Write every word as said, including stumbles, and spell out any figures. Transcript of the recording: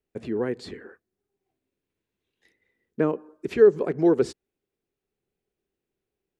Matthew writes here. Now, if you're like more of a